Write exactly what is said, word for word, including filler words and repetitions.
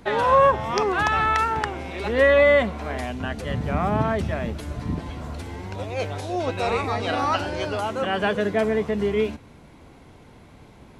Ih, enaknya coy, coy. Uh, tarik gitu. Terasa surga milik sendiri.